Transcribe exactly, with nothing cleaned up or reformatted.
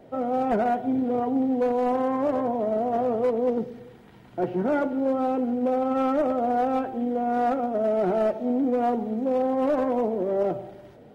إله إلا الله أشهد أن لا إله إلا الله